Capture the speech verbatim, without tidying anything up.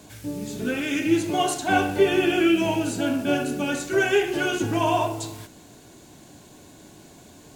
These ladies must have pillows and beds by strangers brought.